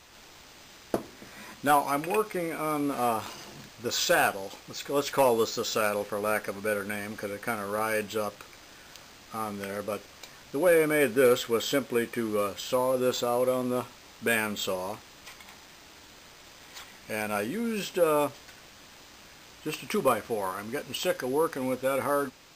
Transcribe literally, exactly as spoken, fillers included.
Now I'm working on uh, the saddle. Let's, let's call this the saddle for lack of a better name, because it kind of rides up on there. But the way I made this was simply to uh, saw this out on the bandsaw, and I used uh, just a two by four. I'm getting sick of working with that hard